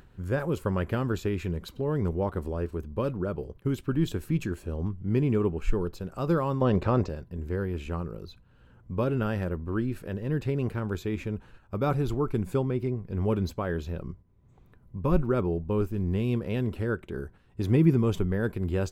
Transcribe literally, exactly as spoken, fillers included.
That was from my conversation exploring the walk of life with Bud Rebel, who has produced a feature film, many notable shorts, and other online content in various genres. Bud and I had a brief and entertaining conversation about his work in filmmaking and what inspires him. Bud Rebel, both in name and character, is maybe the most American guest